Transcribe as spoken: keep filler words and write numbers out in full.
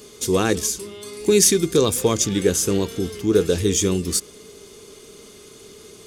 Soares, conhecido pela forte ligação à cultura da região do